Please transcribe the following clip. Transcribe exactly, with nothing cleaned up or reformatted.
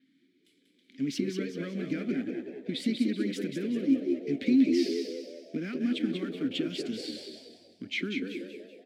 And we see the Roman governor who's seeking to bring stability and peace without much regard for justice or truth.